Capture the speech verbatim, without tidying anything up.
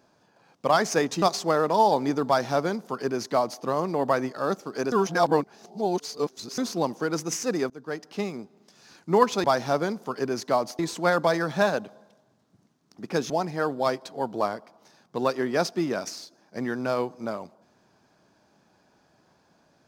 But I say to you, do not swear at all, neither by heaven, for it is God's throne, nor by the earth, for it is Jerusalem, for it is the city of the great king. Nor shall you by heaven, for it is God's throne. You swear by your head, because one hair white or black, but let your yes be yes, and your no, no.